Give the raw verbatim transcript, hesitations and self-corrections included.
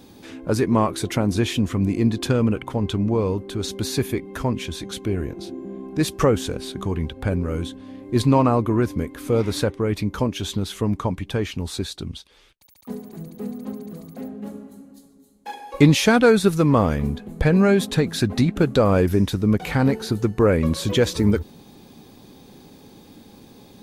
as it marks a transition from the indeterminate quantum world to a specific conscious experience. This process, according to Penrose, is non-algorithmic, further separating consciousness from computational systems. In Shadows of the Mind, Penrose takes a deeper dive into the mechanics of the brain, suggesting that